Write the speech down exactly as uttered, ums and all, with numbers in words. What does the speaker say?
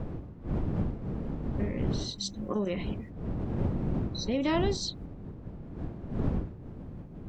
Where is system? Oh yeah, here. Save data's?